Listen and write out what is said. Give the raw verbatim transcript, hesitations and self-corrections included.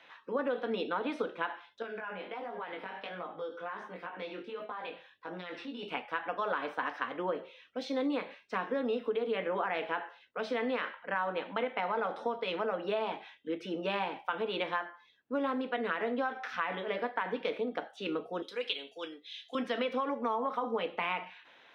หรือว่าโดนตำหนิน้อยที่สุดครับจนเราเนี่ยได้รางวัลนะครับแกนหลอกเบอร์คลาสนะครับในยุคที่โอป้าเนี่ยทำงานที่ ดี แท็ก ครับแล้วก็หลายสาขาด้วยเพราะฉะนั้นเนี่ยจากเรื่องนี้คุณได้เรียนรู้อะไรครับเพราะฉะนั้นเนี่ยเราเนี่ยไม่ได้แปลว่าเราโทษตัวเองว่าเราแย่หรือทีมแย่ฟังให้ดีนะครับเวลามีปัญหาเรื่องยอดขายหรืออะไรก็ตามที่เกิดขึ้นกับทีมของคุณธุรกิจของคุณคุณจะไม่โทษลูกน้องว่าเขาห่วยแตก